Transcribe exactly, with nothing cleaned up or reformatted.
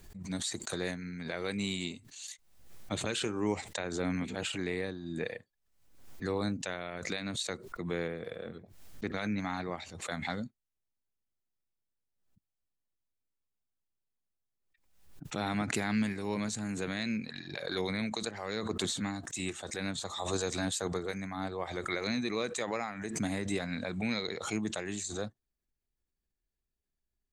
نفس الكلام الأغاني ما فيهاش الروح بتاع زمان، ما فيهاش اللي هي ال- اللي هو انت تلاقي نفسك ب... بتغني معاها لوحدك، فاهم حاجة؟ فاهمك يا عم، اللي هو مثلا زمان ال- الأغنية من كتر حواليها كنت بتسمعها كتير، فتلاقي نفسك حافظها، تلاقي نفسك بتغني معاها لوحدك. الأغاني دلوقتي عبارة عن رتم هادي، يعني الألبوم الأخير بتاع ليجيس ده